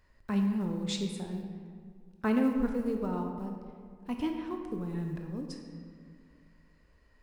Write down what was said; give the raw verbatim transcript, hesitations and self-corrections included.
I know, she said. I know perfectly well, but I can't help the way I'm built.